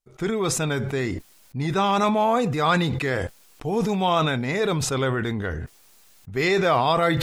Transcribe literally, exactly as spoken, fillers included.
திருவசனத்தை நிதானமாய் தியானிக்க போதுமான நேரம் செலவிடுங்கள். வேத ஆராய்ச்சி